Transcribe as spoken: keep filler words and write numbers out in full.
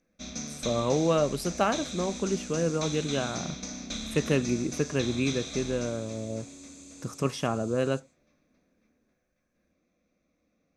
فهو بس انت عارف ان هو كل شوية بيقعد يرجع فكرة جديدة، فكرة جديدة كده تخطرش على بالك.